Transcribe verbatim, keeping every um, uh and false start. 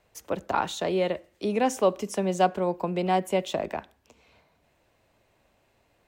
sportaša, jer igra s lopticom je zapravo kombinacija čega?